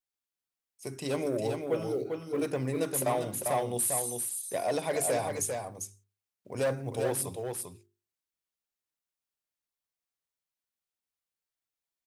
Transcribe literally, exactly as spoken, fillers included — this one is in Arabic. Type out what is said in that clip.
ست ايام، ست ايام وكل كل وكل تمرينه كل تمرينه بساعه بساعه بساعه ونص، ساعه ونص، يعني اقل حاجه يعني اقل ساعه حاجه مثلا، ساعه مثلا، ولعب ولعب متواصل. متواصل.